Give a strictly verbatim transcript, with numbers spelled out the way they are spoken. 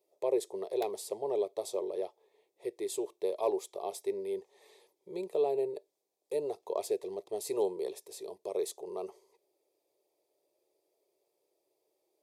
pariskunnan elämässä monella tasolla ja heti suhteen alusta asti, niin minkälainen ennakkoasetelma tämä sinun mielestäsi on pariskunnan?